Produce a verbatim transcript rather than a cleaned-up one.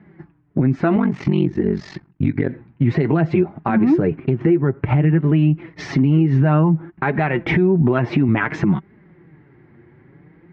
When someone sneezes, you get you say bless you, obviously. Mm-hmm. If they repetitively sneeze, though, I've got a two bless you maximum.